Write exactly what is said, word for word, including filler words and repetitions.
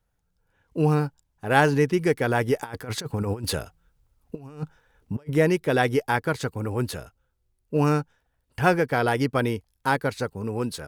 उहाँ राजनीतिज्ञका लागि आकर्षक हुनुहुन्छ, उहाँ वैज्ञानिकका लागि आकर्षक हुनुहुन्छ, उहाँ ठगका लागि पनि आकर्षक हुनुहुन्छ।